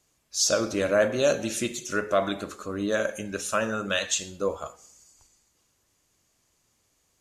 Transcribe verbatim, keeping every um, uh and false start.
Saudi Arabia defeated Republic of Korea in the final match in Doha.